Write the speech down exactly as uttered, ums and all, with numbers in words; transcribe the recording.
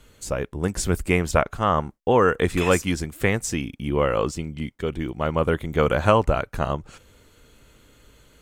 site, link smith games dot com, or if you yes. like using fancy U R Ls, you can go to my mother can go to hell dot com.